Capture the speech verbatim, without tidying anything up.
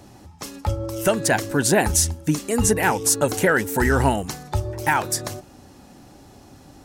Thumbtack presents the ins and outs of caring for your home. Out.